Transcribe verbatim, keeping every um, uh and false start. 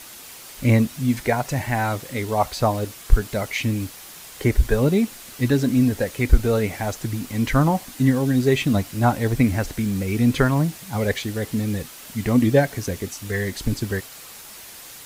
And you've got to have a rock solid production capability. It doesn't mean that that capability has to be internal in your organization. Like, not everything has to be made internally. I would actually recommend that you don't do that, because that gets very expensive very